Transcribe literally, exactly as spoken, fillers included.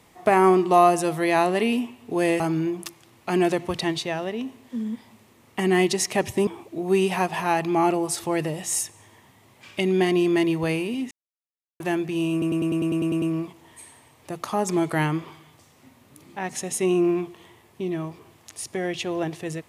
bound laws of reality with um, another potentiality. Mm-hmm. And I just kept thinking, we have had models for this in many, many ways. Them being the cosmogram, accessing, you know, spiritual and physical.